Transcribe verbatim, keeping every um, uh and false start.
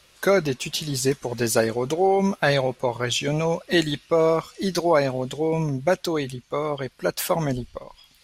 code est utilisé pour des aérodromes, aéroports régionaux, héliports, hydro-aérodromes, bateaux héliports et plateformes héliports.